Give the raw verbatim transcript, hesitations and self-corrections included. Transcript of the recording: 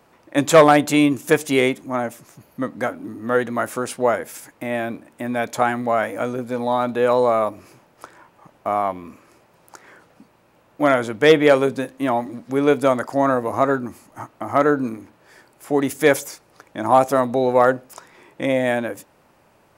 until nineteen fifty-eight, when I got married to my first wife. And in that time, why I lived in Lawndale. Uh, um, when I was a baby, I lived in, you know, we lived on the corner of one hundred forty-fifth and Hawthorne Boulevard. And if,